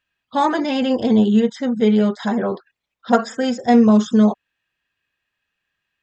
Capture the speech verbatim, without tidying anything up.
culminating in a YouTube video titled Huxley's Emotional